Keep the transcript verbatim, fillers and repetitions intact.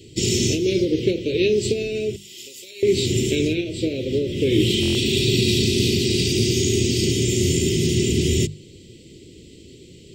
Remember to cut the inside, the face, and the outside of the workpiece.